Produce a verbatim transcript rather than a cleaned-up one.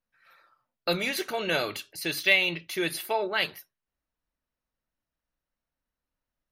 A musical note sustained to its full length.